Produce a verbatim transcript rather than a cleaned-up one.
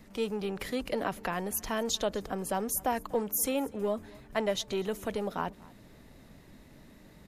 gegen den Krieg in Afghanistan startet am Samstag um zehn Uhr an der Stele vor dem Rat.